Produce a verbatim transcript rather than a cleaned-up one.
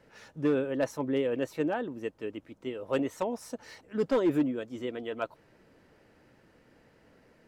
de l'Assemblée nationale. Vous êtes député Renaissance. Le temps est venu, hein, disait Emmanuel Macron.